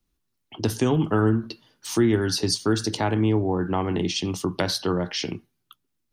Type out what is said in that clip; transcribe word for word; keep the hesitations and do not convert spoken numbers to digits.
The film earned Frears his first Academy Award nomination for Best Direction.